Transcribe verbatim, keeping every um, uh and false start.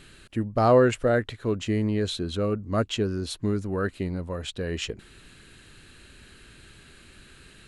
To Bauer's practical genius is owed much of the smooth working of our station.